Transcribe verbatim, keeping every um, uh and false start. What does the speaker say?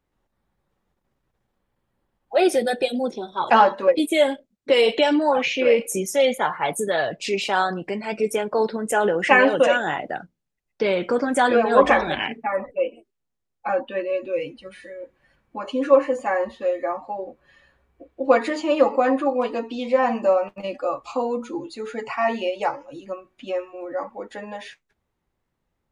我也觉得边牧挺好啊，的，对，毕竟对边牧是对，几岁小孩子的智商，你跟他之间沟通交流是没有障三岁，碍的。对，沟通交流对，没有我感觉是障碍。三岁。啊，对对对，就是我听说是三岁，然后我之前有关注过一个 B 站的那个 P O 主，就是他也养了一个边牧，然后真的是